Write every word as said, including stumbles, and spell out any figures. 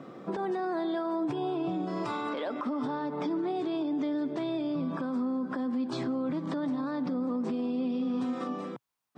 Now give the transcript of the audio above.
तो ना लोगे, रखो हाथ मेरे दिल पे, कहो कभी छोड़ तो ना दोगे।